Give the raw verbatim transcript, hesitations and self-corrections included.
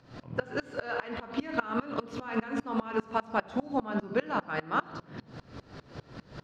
Das ist äh, ein Papierrahmen, und zwar ein ganz normales Passepartout, wo man so Bilder reinmacht.